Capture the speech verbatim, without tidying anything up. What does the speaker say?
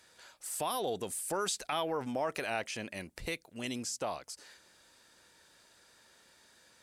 Follow the first hour of market action and pick winning stocks.